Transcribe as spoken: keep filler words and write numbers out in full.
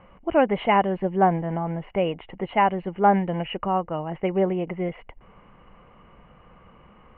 What are the shadows of London on the stage to the shadows of London or Chicago as they really exist?